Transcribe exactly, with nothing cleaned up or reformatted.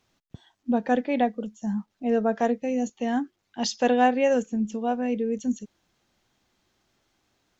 Bakarka irakurtzea edo bakarka idaztea aspergarria edo zentzugabea iruditzen zait.